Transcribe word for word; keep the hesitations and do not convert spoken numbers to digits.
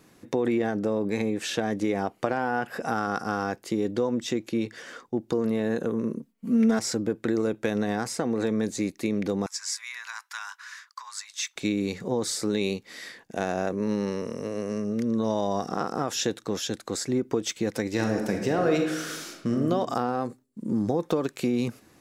poriadok, hej, všade a prach a, a tie domčeky úplne na sebe prilepené a samozrejme medzi tým domáce zvieratá, kozičky, osly, um, no a, a všetko, všetko, sliepočky a tak ďalej, a tak ďalej. No a motorky